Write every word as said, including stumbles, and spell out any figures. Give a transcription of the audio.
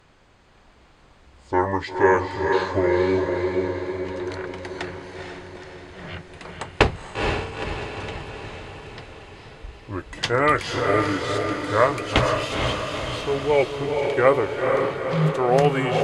Thermostat control. Mechanics of all these cabinets so well put together after all these